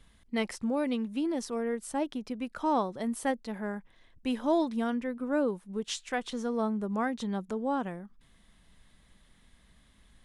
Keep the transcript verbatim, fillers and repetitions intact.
Next morning Venus ordered Psyche to be called and said to her, "Behold yonder grove which stretches along the margin of the water."